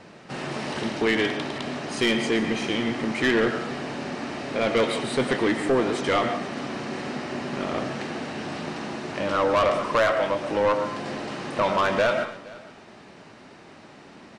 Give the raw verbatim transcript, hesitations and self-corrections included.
completed C N C machine computer that I built specifically for this job. Uh, and a lot of crap on the floor. Don't mind that.